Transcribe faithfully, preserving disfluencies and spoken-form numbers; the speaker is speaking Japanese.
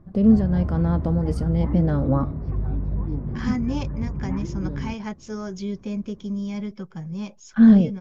ってるんじゃないかなと思うんですよね、ペナンは。あ、ね、なんかね、その開発を重点的にやるとかね、そうはい。いうの